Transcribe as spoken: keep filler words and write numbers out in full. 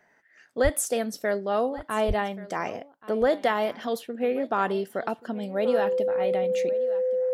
L I D stands for Low Iodine Diet. The L I D diet helps prepare your body for upcoming radioactive iodine treatment.